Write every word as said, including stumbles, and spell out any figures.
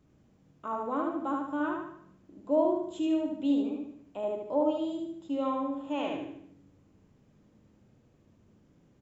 Awang Bakar, Goh Qiu Bin and Oei Tiong Ham